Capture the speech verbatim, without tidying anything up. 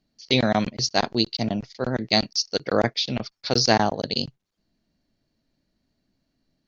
theorem is that we can infer against the direction of causality.